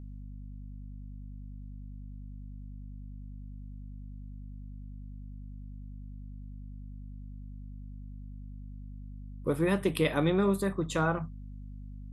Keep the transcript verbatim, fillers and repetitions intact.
Pues fíjate que a mí me gusta escuchar